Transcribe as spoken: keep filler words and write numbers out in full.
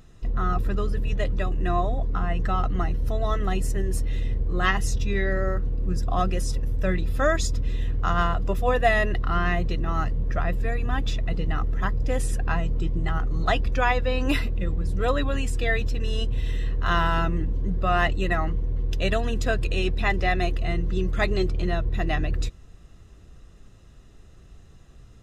Uh, for those of you that don't know, I got my full-on license last year. It was August thirty-first. Uh, before then, I did not drive very much. I did not practice. I did not like driving. It was really, really scary to me. Um, but, you know, it only took a pandemic and being pregnant in a pandemic to